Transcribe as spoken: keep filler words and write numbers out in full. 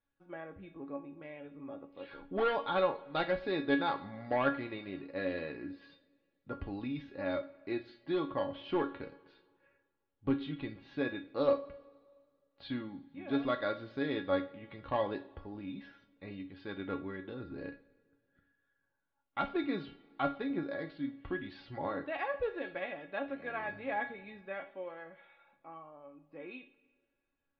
amount of people are gonna be mad as a motherfucker. Well, I don't like I said, they're not marketing it as the police app. It's still called Shortcuts. But you can set it up to yeah. just like I just said, like you can call it police and you can set it up where it does that. I think it's I think it's actually pretty smart. The app isn't bad. That's a good yeah. idea. I could use that for um, date